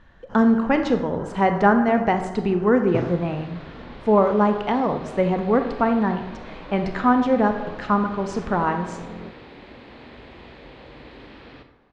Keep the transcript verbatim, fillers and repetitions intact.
Unquenchables had done their best to be worthy of the name, for, like elves, they had worked by night and conjured up a comical surprise.